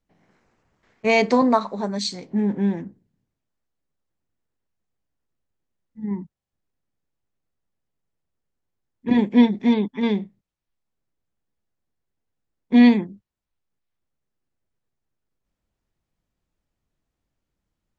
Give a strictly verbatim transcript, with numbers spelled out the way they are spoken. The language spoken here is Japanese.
えー、どんなお話？うんうん。うん。うんうんうんうん。うん。